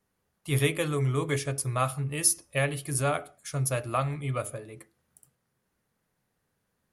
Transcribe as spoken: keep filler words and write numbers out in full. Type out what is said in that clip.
Die Regelung logischer zu machen ist, ehrlich gesagt, schon seit langem überfällig.